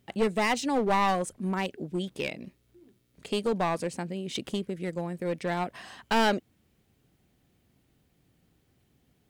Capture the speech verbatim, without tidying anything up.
your vaginal walls might weaken. Kegel balls are something you should keep if you're going through a drought. Um,